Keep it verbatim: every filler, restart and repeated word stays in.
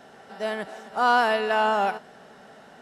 على